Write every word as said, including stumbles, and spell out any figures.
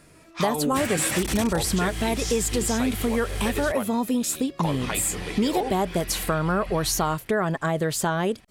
That's why the Sleep Number Smart Bed is designed for your ever-evolving sleep needs. Need a bed that's firmer or softer on either side?